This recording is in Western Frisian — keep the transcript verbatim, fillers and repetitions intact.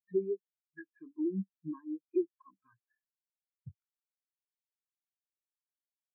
triest wurdt ferbûn mei it inkkontakt.